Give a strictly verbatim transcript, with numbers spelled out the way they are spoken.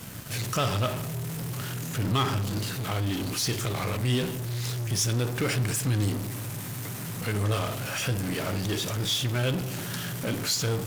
في القاهرة في المعهد العالي للموسيقى العربية في سنة واحد وثمانين، ويرى حذوي على اليسار على الشمال الأستاذ